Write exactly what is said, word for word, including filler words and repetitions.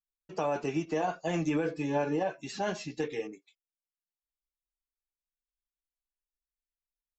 Disketa bat egitea hain dibertigarria izan zitekeenik.